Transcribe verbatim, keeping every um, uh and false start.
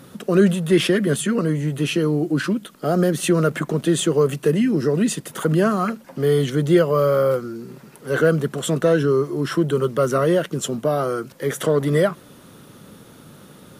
On a eu du déchet, bien sûr, on a eu du déchet au, au shoot, hein, même si on a pu compter sur euh, Vitaly. Aujourd'hui, c'était très bien, hein, mais je veux dire, euh, il y a quand même des pourcentages euh, au shoot de notre base arrière qui ne sont pas euh, extraordinaires.